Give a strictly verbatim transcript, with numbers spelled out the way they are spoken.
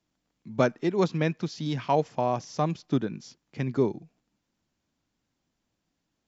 but it was meant to see how far some students can go.